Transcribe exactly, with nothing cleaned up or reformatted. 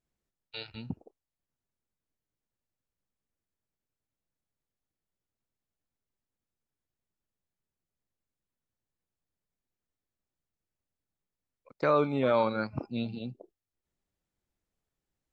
Uhum. Aquela união, né? Uhum.